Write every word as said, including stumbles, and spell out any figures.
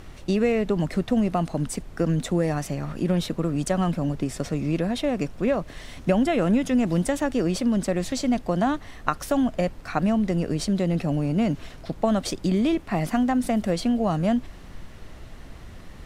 이외에도 뭐 교통위반 범칙금 조회하세요. 이런 식으로 위장한 경우도 있어서 유의를 하셔야겠고요. 명절 연휴 중에 문자 사기 의심 문자를 수신했거나 악성 앱 감염 등이 의심되는 경우에는 국번 없이 일일팔 상담센터에 신고하면